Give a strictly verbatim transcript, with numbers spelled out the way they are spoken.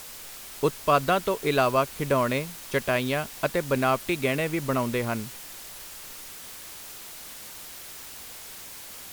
ਉਤਪਾਦਾਂ ਤੋਂ ਇਲਾਵਾ ਖਿਡੌਣੇ, ਚਟਾਈਆਂ ਅਤੇ ਬਨਾਵਟੀ ਗਹਿਣੇ ਵੀ ਬਣਾਉਂਦੇ ਹਨ।